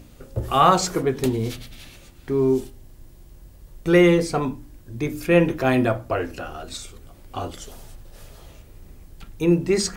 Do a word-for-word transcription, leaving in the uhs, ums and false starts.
ask Bethany to play some different kind of paltas also. In this